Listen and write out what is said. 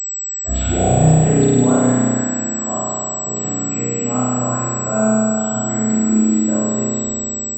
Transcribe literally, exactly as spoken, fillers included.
Phase one, hot. The temperature cannot rise above one hundred degrees Celsius.